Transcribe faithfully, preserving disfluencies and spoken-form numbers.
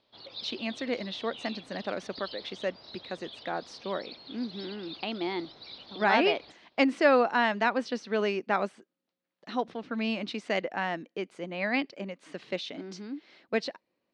She answered it in a short sentence, and I thought it was so perfect. She said, because it's God's story. Mm-hmm. Amen. I right? Love it. And so um, that was just really, that was helpful for me. And she said, um, it's inerrant and it's sufficient, mm-hmm. which